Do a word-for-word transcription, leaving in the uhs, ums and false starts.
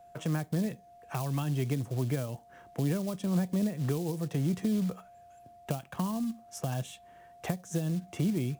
Watching Mac Minute, I'll remind you again before we go. But when you're done watching Mac Minute, go over to youtube dot com slash techzen T V